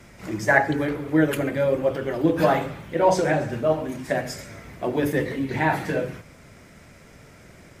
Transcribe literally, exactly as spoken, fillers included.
exactly where, where they're going to go and what they're going to look like. It also has development text uh, with it, and you have to